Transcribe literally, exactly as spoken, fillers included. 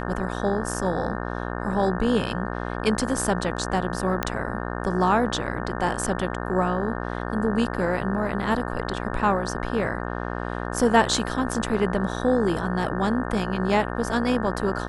with her whole soul, her whole being, into the subject that absorbed her, the larger did that subject grow, and the weaker and more inadequate did her powers appear, so that she concentrated them wholly on that one thing and yet was unable to accomplish